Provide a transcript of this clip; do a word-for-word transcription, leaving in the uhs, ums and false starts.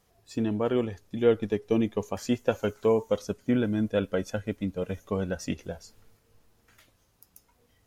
Sin embargo, el estilo arquitectónico fascista afectó perceptiblemente al paisaje pintoresco de las islas.